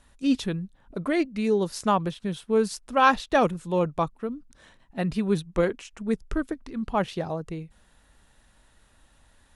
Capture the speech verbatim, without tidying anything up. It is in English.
Eton, a great deal of snobbishness was thrashed out of Lord Buckram, and he was birched with perfect impartiality.